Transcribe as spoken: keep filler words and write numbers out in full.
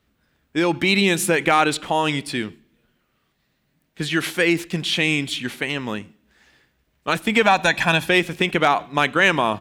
The obedience that God is calling you to. Because your faith can change your family. When I think about that kind of faith, I think about my grandma.